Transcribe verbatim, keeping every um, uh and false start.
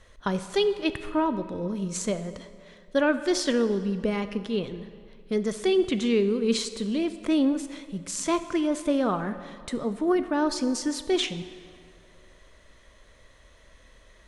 "I think it probable," he said, "that our visitor will be back again, and the thing to do is to leave things exactly as they are to avoid rousing suspicion."